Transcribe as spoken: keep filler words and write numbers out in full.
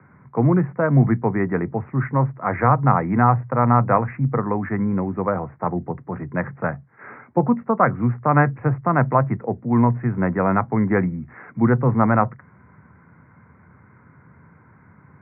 Komunisté mu vypověděli poslušnost a žádná jiná strana další prodloužení nouzového stavu podpořit nechce. Pokud to tak zůstane, přestane platit o půlnoci z neděle na pondělí. Bude to znamenat